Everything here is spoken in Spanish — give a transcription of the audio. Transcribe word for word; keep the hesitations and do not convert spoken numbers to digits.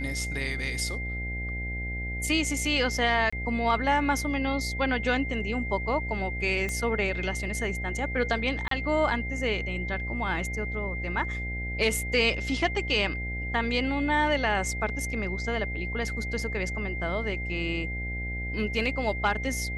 de, de eso. Sí, sí, sí, o sea, como habla más o menos, bueno, yo entendí un poco como que es sobre relaciones a distancia, pero también algo antes de, de entrar como a este otro tema, este, fíjate que también una de las partes que me gusta de la película es justo eso que habías comentado, de que mm, tiene como partes